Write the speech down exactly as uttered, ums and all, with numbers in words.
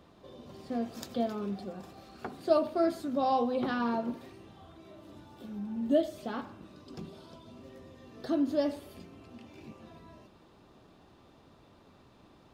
So let's get on to it. So first of all, we have this set. Comes with